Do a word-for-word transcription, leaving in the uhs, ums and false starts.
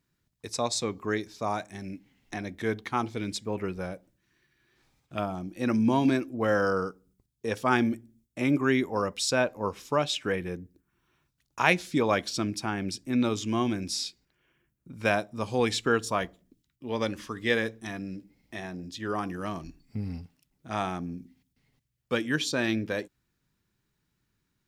it's also a great thought and, and a good confidence builder that um, in a moment where if I'm angry or upset or frustrated, I feel like sometimes in those moments that the Holy Spirit's like, well, then forget it and and you're on your own. Hmm. Um, but you're saying that